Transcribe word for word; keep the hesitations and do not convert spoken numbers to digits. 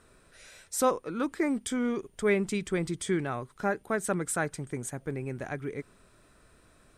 So looking to twenty twenty-two now, quite some exciting things happening in the agri